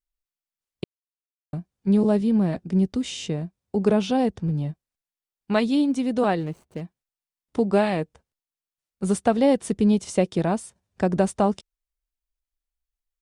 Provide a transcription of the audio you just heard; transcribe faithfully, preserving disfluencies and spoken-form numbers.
Неуловимое, гнетущее, угрожает мне, моей индивидуальности, пугает, заставляет цепенеть всякий раз, когда сталкиваюсь